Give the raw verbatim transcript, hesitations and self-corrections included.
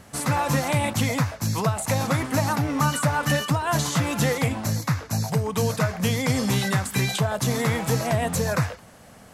Навеки в ласковый плен мансарды площадей будут огни меня встречать и ветер.